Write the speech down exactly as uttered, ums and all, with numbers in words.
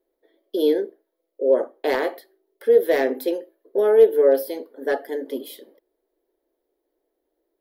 in or at preventing or reversing the condition.